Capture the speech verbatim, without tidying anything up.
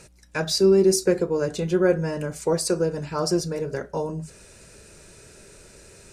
Absolutely despicable that gingerbread men are forced to live in houses made of their own